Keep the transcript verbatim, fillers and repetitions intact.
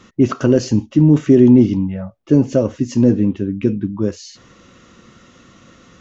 i teqlasent timufirin igenni, tansa ɣef i ttnadint deg yiḍ n wass.